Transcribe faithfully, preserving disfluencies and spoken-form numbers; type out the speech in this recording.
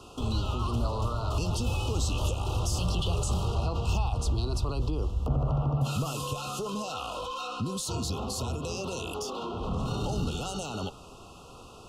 Into Pussycats. Thank you, Jackson. I help cats, man. That's what I do. My Cat from Hell. New season Saturday at eight. Only on Animal.